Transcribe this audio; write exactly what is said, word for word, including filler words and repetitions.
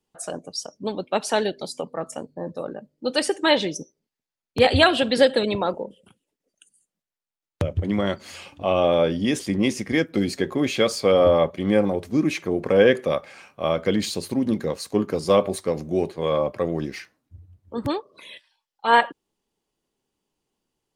процентов. Ну, вот абсолютно стопроцентная доля. Ну, то есть это моя жизнь. Я, я уже без этого не могу. Да, понимаю. А если не секрет, то есть какой сейчас а, примерно вот выручка у проекта, а, количество сотрудников, сколько запусков в год а, проводишь? Угу. А